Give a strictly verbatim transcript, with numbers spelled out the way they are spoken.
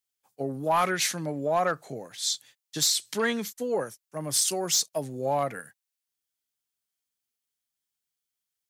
or waters from a watercourse to spring forth from a source of water.